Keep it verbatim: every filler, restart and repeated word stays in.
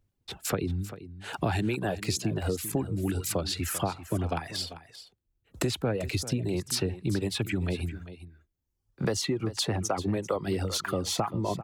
forinden, og han mener, at Christine havde fuld mulighed for at sige fra undervejs. Det spørger jeg Christine ind til i mit interview med hende. Hvad siger du til hans argument om, at jeg havde skrevet sammen om,